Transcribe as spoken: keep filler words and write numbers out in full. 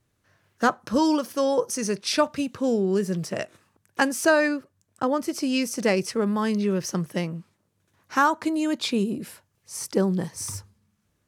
That pool of thoughts is a choppy pool, isn't it? And so I wanted to use today to remind you of something. How can you achieve stillness?